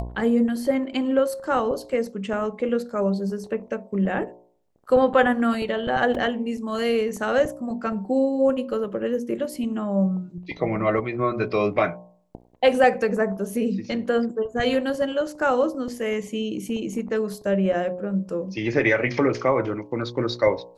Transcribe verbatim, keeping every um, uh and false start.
Hay unos en, en Los Cabos, que he escuchado que Los Cabos es espectacular, como para no ir al, al, al mismo de, ¿sabes? Como Cancún y cosas por el estilo, sino... Sí, como no a lo mismo donde todos van. Exacto, exacto, sí. Sí, sí. Entonces hay unos en Los Cabos, no sé si, si, si te gustaría de pronto. Sí, sería rico Los Cabos, yo no conozco Los Cabos.